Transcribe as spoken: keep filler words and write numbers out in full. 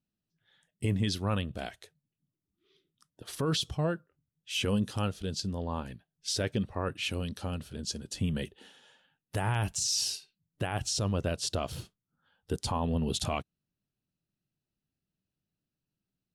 in his running back. The first part, showing confidence in the line. Second part, showing confidence in a teammate. That's, that's some of that stuff that Tomlin was talking